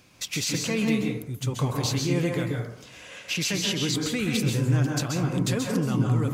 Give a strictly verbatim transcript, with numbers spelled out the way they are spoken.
Cicady, who took office a year ago. She said she was pleased that in that time the total number of